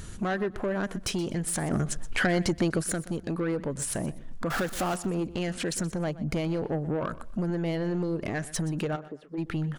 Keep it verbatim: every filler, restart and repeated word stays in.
Margaret poured out the tea in silence, trying to think of something agreeable to say, but her thoughts made answer something like Daniel O'Rourke when the man in the moon asked him to get off his reaping